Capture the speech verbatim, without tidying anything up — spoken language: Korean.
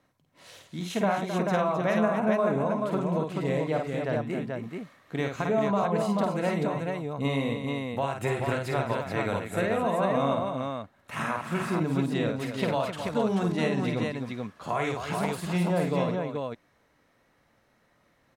이 신앙 이거 저 맨날 하는 거예요. 초중고 투제 예약 부자인데. 그래 가벼운 마음으로 신청들 해요. 예, 예. 뭐 늘 그렇지만 뭐 제가 없어요. 다 풀 수 있는 문제예요. 특히 뭐 초등 문제는 지금 거의 화석 수준이야 이거.